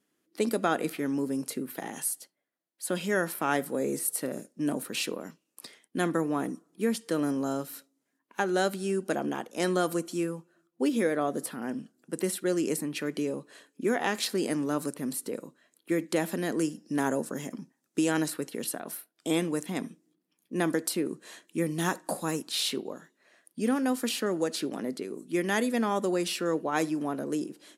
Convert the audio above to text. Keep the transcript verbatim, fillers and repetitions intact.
think about if you're moving too fast. So here are five ways to know for sure. Number one, you're still in love. I love you, but I'm not in love with you. We hear it all the time, but this really isn't your deal. You're actually in love with him still. You're definitely not over him. Be honest with yourself and with him. Number two, you're not quite sure. You don't know for sure what you want to do. You're not even all the way sure why you want to leave.